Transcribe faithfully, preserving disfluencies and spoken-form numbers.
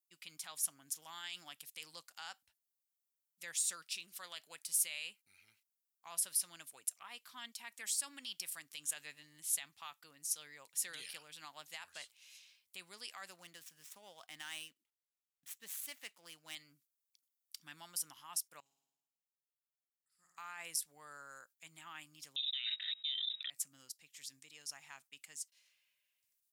You can tell if someone's lying. Like if they look up, they're searching for like what to say. Mm-hmm. Also, if someone avoids eye contact, there's so many different things other than the senpaku and serial serial yeah, killers and all of that. Of but they really are the windows of the soul. And I specifically, when my mom was in the hospital, her eyes were, and now I need to look at some of those pictures and videos I have because